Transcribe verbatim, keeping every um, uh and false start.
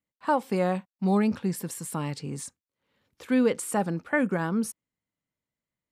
Healthier, More Inclusive Societies. Through its seven programs,